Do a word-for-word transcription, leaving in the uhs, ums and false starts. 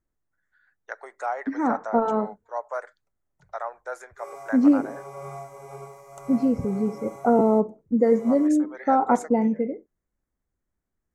या कोई गाइड मिल हाँ जाता जो अ, प्रॉपर अराउंड दस दिन का हम लोग प्लान जी बना रहे हैं, जी सर जी सर अ, दस तो आप दिन इसमें मेरी का हेल्प कर आप सकती प्लान हैं। करें।